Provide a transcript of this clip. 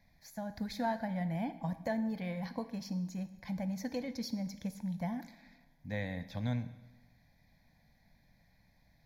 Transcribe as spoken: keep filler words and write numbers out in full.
앞서 도시와 관련해 어떤 일을 하고 계신지 간단히 소개를 주시면 좋겠습니다. 네, 저는